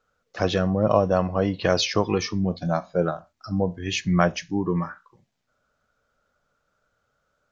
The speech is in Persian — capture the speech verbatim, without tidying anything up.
تجمع آدم‌هایی که از شغلشون متنفرن اما بهش مجبور و محکوم